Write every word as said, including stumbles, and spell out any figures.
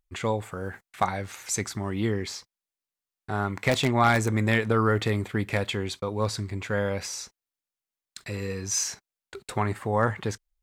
control for five, six more years. Um, catching wise, I mean, they're, they're rotating three catchers, but Wilson Contreras is twenty-four, just